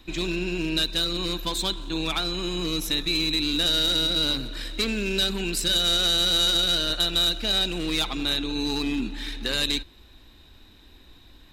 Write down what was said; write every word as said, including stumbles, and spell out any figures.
جنة فصدوا عن سبيل الله إنهم ساء ما كانوا يعملون ذلك